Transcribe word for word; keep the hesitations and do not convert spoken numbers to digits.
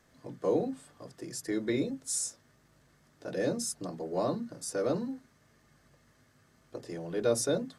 of both of these two beats, that is number one and seven, but he only does it